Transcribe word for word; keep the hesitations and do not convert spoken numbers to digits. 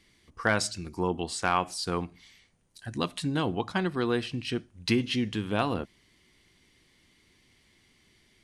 oppressed in the global South. So I'd love to know, what kind of relationship did you develop